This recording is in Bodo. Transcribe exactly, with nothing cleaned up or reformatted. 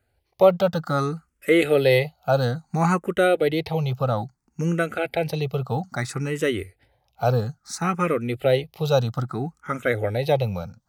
पट्टाडकल, ऐह'ले आरो महाकुटा बायदि थावनिफोराव मुंदांखा थानसालिफोरखौ गायसननाय जायो आरो सा-भारतनिफ्राय फुजारिफोरखौ हांख्रायहरनाय जादोंमोन।